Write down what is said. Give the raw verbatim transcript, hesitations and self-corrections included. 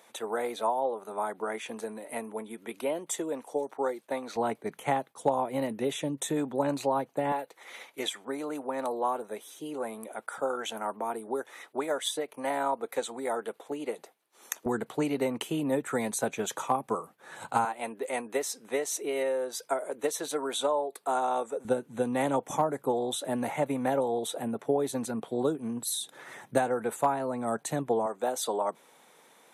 to raise all of the vibrations. And, and when you begin to incorporate things like the cat claw in addition to blends like that, is really when a lot of the healing occurs in our body. We're, we are sick now because we are depleted. We're depleted in key nutrients such as copper, uh, and and this this is uh, this is a result of the the nanoparticles and the heavy metals and the poisons and pollutants that are defiling our temple, our vessel, our